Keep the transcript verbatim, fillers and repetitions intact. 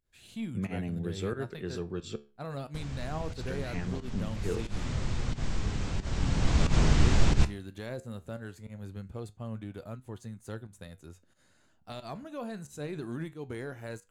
huge Manning Reserve is a reserve. I don't know. I mean, now today I really don't see. Here, the Jazz and the Thunder's game has been postponed due to unforeseen circumstances. Uh, I'm going to go ahead and say that Rudy Gobert has